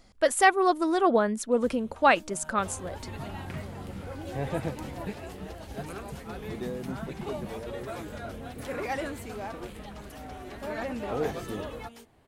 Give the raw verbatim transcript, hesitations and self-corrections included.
but several of the little ones were looking quite disconsolate.